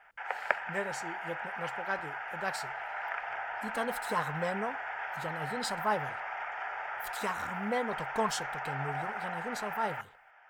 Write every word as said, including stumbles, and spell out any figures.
Ναι, ρε, εσύ, για, να σου πω κάτι. Εντάξει. Ήταν φτιαγμένο για να γίνει survival. Φτιαγμένο το concept το καινούριο για να γίνει survival.